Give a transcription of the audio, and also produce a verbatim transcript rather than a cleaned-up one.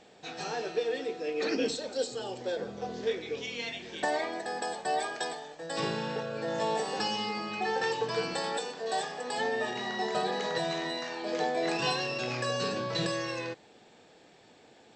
Kind of bit anything in this. See if this sounds better. Pick a key, any key.